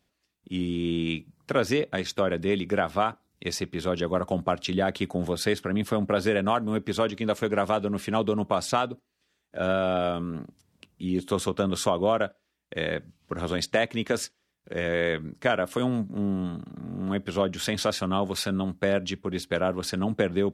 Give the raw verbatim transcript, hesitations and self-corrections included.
E trazer a história dele, gravar esse episódio agora, compartilhar aqui com vocês, para mim foi um prazer enorme, um episódio que ainda foi gravado no final do ano passado, uh, e estou soltando só agora, é, por razões técnicas. É, cara, foi um, um, um episódio sensacional, você não perde por esperar, você não perdeu